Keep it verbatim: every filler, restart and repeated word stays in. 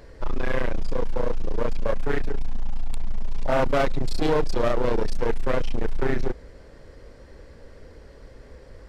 down there and so forth for the rest of our freezers. All vacuum sealed, so that way they stay fresh in your freezer.